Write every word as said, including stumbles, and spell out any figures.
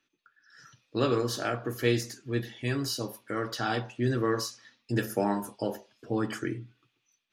Levels are prefaced with hints of R-Type universe in the form of poetry.